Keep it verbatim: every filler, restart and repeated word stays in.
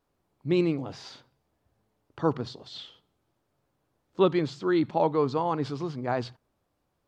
meaningless, purposeless. Philippians three, Paul goes on. He says, listen, guys,